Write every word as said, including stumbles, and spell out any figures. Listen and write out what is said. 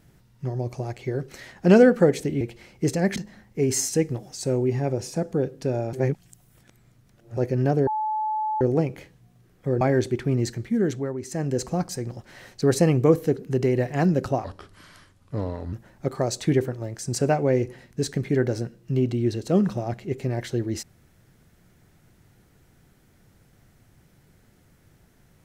normal clock here. Another approach that you take is to actually a signal. So we have a separate, uh, like another link or wires between these computers where we send this clock signal. So we're sending both the, the data and the clock um, across two different links. And so that way this computer doesn't need to use its own clock. It can actually reset.